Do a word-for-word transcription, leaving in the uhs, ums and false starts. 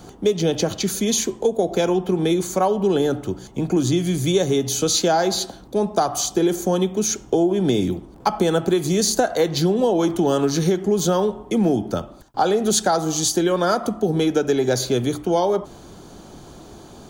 mediante artifício ou qualquer outro meio fraudulento, inclusive via redes sociais, contatos telefônicos ou e-mail. A pena prevista é de um a oito anos de reclusão e multa. Além dos casos de estelionato, por meio da delegacia virtual, é